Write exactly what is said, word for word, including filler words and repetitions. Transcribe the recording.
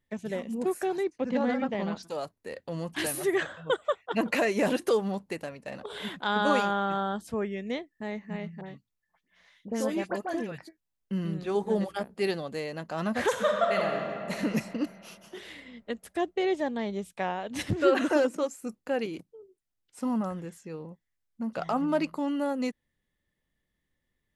それストーカーの一歩手前みたいな。この人はって思っちゃいますけどなんかやると思ってたみたいな。ああ、そういうね。はいはいはい。うん、そういう方には、うん、情報をもらってるので、なんかあながち使ってない。使ってるじゃないですか。そう、そうすっかり。そうなんですよ。なんかあんまりこんなネッ